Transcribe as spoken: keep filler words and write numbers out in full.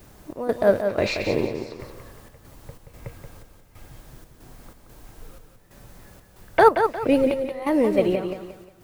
What other questions? Oh, oh, we're gonna do an admin video.